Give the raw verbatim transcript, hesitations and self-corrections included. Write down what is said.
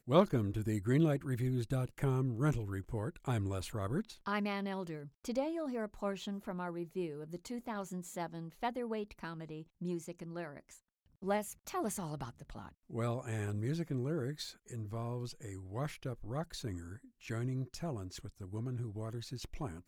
Welcome to the Greenlight Reviews dot com Rental Report. I'm Les Roberts. I'm Ann Elder. Today you'll hear a portion from our review of the two thousand seven featherweight comedy Music and Lyrics. Les, tell us all about the plot. Well, Ann, Music and Lyrics involves a washed-up rock singer joining talents with the woman who waters his plants.